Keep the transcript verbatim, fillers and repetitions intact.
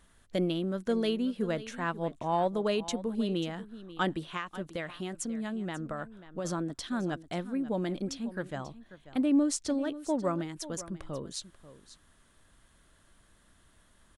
The name of the lady who had traveled all the way to Bohemia on behalf of their handsome young member was on the tongue of every woman in Tankerville, and a most delightful romance was composed.